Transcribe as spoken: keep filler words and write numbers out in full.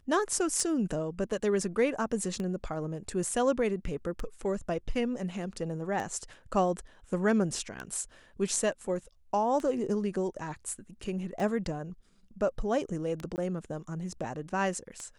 Not so soon, though, but that there was a great opposition in the Parliament to a celebrated paper put forth by Pym and Hampden and the rest, called the Remonstrance, which set forth all the illegal acts that the king had ever done, but politely laid the blame of them on his bad advisers.